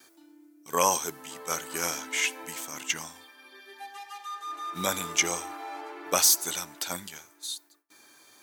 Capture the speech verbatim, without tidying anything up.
راه بی برگشت بی فرجام. من اینجا بس دلم تنگ است.